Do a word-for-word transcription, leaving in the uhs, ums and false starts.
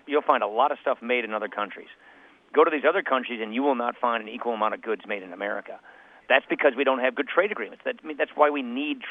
you'll find a lot of stuff made in other countries. Go to these other countries, and you will not find an equal amount of goods made in America. That's because we don't have good trade agreements. That, I mean, that's why we need